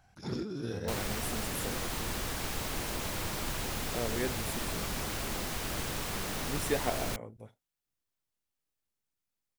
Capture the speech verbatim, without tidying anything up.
اه بجد نسيت. نفسي احققها والله.